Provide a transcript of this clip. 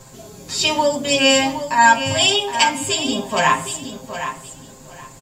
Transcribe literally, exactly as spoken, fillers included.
She will be uh, playing and singing for us.